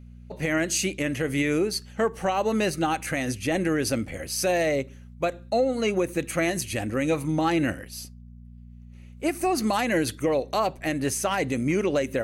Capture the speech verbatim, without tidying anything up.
parents she interviews, her problem is not transgenderism per se, but only with the transgendering of minors. If those minors grow up and decide to mutilate their